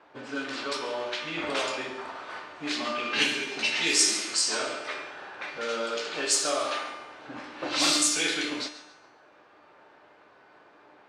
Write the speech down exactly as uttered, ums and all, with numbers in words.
Zębigowo vivo izmantot priekšlikumu tiesības, ja. Es tā, mans priekšlikums